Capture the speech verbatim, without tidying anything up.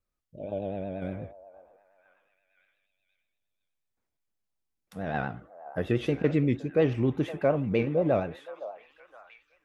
É, a gente tem que admitir que as lutas ficaram bem melhores.